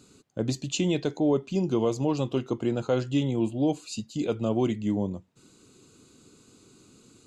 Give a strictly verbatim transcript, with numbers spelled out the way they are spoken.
Обеспечение такого пинга возможно только при нахождении узлов в сети одного региона